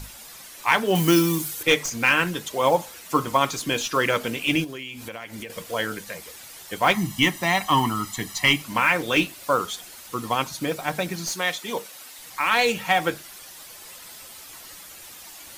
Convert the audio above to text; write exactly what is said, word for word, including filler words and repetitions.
I will move picks nine to twelve for Devonta Smith straight up in any league that I can get the player to take it. If I can get that owner to take my late first for Devonta Smith, I think it's a smash deal. I have a